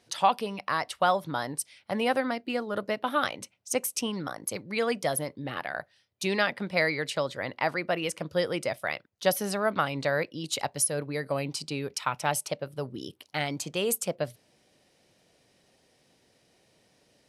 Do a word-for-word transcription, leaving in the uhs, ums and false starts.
talking at twelve months and the other might be a little bit behind, sixteen months. It really doesn't matter. Do not compare your children. Everybody is completely different. Just as a reminder, each episode we are going to do Tata's tip of the week. And today's tip of